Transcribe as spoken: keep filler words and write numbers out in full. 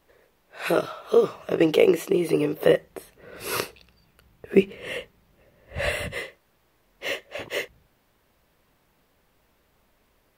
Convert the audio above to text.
Oh, oh, I've been getting sneezing in fits. We...